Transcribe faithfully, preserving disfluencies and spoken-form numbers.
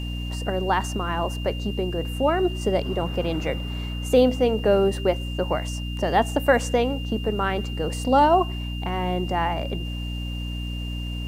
or less miles, but keep in good form so that you don't get injured. Same thing goes with the horse. So that's the first thing. Keep in mind to go slow and uh,